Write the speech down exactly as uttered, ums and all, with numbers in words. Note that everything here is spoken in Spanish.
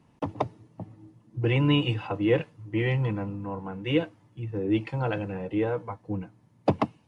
Britney y Javier viven en Normandía y se dedican a la ganadería vacuna.